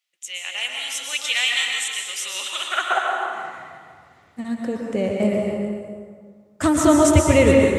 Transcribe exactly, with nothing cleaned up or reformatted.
うち洗い物すごい嫌いなんですけど、そう。なくて、えー、乾燥もしてくれる。